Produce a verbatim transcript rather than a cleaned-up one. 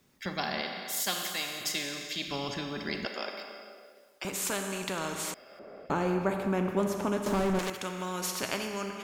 provide something to people who would read the book. It certainly does. I recommend Once Upon a Time I Lived on Mars to anyone